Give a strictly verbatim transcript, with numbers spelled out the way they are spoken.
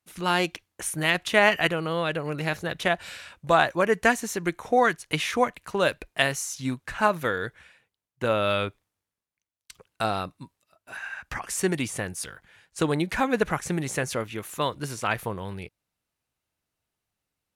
like Snapchat. I don't know. I don't really have Snapchat. But what it does is it records a short clip as you cover the uh, proximity sensor. So when you cover the proximity sensor of your phone, this is iPhone only.